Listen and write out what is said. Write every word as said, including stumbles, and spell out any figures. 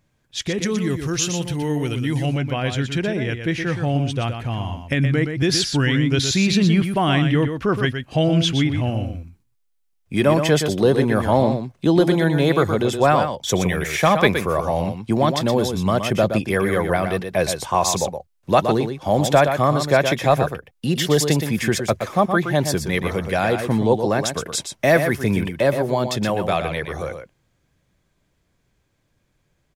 Schedule your personal tour with a new home advisor today at Fisher Homes dot com and make this spring the season you find your perfect home sweet home. You don't just live in your home, you live in your neighborhood as well. So when you're shopping for a home, you want to know as much about the area around it as possible. Luckily, Homes dot com has got you covered. Each listing features a comprehensive neighborhood guide from local experts. Everything you'd ever want to know about a neighborhood.